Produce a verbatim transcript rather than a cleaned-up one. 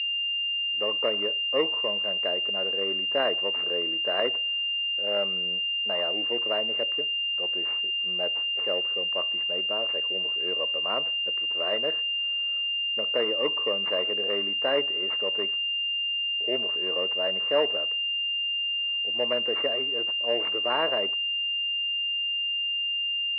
dan kan je ook gewoon gaan kijken naar de realiteit. Wat is realiteit? Um, nou ja, hoeveel te weinig heb je? Dat is met geld gewoon praktisch meetbaar. Zeg honderd euro per maand, heb je te weinig. Dan kan je ook gewoon zeggen, de realiteit is dat ik honderd euro te weinig geld heb. Op het moment dat jij het als de waarheid